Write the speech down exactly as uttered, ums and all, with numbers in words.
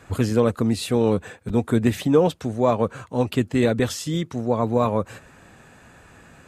président de la commission donc des finances, pouvoir enquêter à Bercy, pouvoir avoir